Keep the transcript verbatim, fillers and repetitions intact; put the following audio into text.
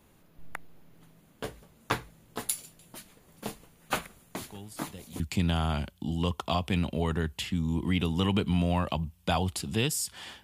that you can uh, look up in order to read a little bit more about this.